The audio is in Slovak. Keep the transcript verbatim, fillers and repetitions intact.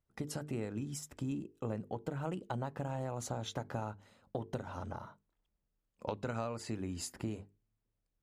keď sa tie lístky len otrhali a nakrájala sa až taká otrhaná. Otrhal si lístky?